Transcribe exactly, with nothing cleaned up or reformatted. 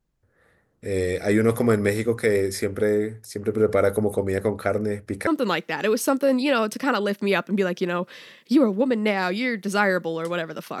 Eh, hay uno como en México que siempre, siempre prepara como comida con carne picante. Something like that. It was something, you know, to kinda lift me up and be like, you know, "You're a woman now, you're desirable," or whatever the fuck.